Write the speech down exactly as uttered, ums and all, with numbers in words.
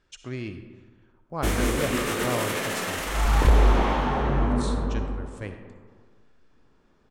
Scree, why have you left the world as it's gentler fate?